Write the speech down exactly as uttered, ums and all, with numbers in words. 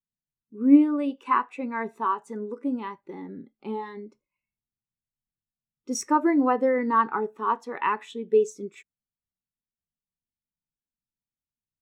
really capturing our thoughts and looking at them and discovering whether or not our thoughts are actually based in truth.